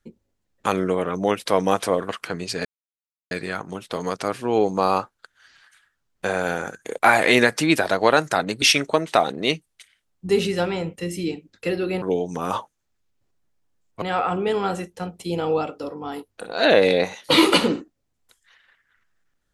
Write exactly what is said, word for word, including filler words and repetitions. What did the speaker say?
Allora, molto amato, porca miseria, molto amato a Roma. Eh, ah, è in attività da quaranta anni, qui cinquanta anni? Decisamente sì, credo che Roma. ne ha almeno una settantina, guarda ormai. Eh,